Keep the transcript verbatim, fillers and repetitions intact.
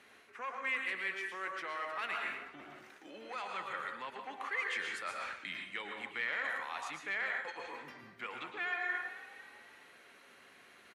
Appropriate image for a jar of honey. Well, they're very lovable creatures. Uh, Yogi Bear, Fozzie Bear, Build-A-Bear.